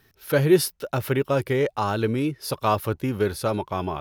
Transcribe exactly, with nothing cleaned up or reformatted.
فہرست افریقہ کے عالمی ثقافتی ورثہ مقامات